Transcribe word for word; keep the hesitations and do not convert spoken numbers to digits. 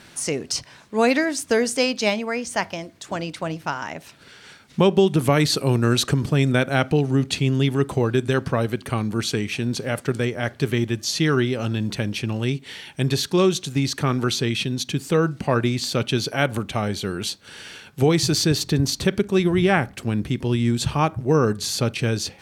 Suit. Reuters, Thursday, January second, twenty twenty-five. Mobile device owners complain that Apple routinely recorded their private conversations after they activated Siri unintentionally and disclosed these conversations to third parties such as advertisers. Voice assistants typically react when people use hot words such as